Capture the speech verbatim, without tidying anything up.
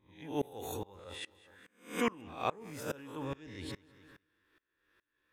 আরো বিস্তারিতভাবে দেখি।